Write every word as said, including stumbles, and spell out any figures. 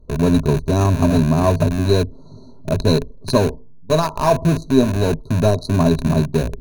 or when it goes down, how many miles I can get. Okay, so, but I, I'll push the envelope to maximize my day.